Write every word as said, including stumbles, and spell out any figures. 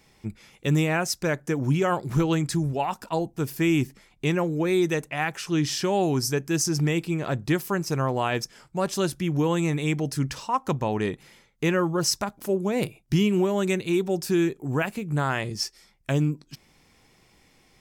in the aspect that we aren't willing to walk out the faith in a way that actually shows that this is making a difference in our lives, much less be willing and able to talk about it in a respectful way. Being willing and able to recognize and